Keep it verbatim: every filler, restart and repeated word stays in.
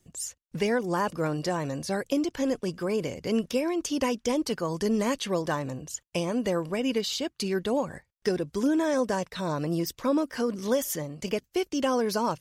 Their lab-grown diamonds are independently graded and guaranteed identical to natural diamonds, and they're ready to ship to your door. Go to Blue Nile dot com and use promo code LISTEN to get fifty dollars off